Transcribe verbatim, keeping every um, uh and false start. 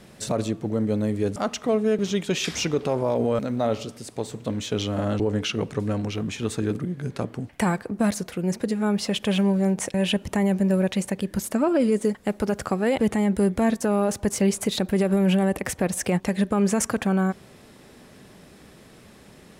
bardziej pogłębionej wiedzy. Aczkolwiek, jeżeli ktoś się przygotował w należyty sposób, to myślę, że było większego problemu, żeby się dostać do drugiego etapu. Tak, bardzo trudny. Spodziewałam się, szczerze mówiąc, że pytania będą raczej z takiej podstawowej wiedzy podatkowej. Pytania były bardzo specjalistyczne, powiedziałabym, że nawet eksperckie. Także byłam zaskoczona.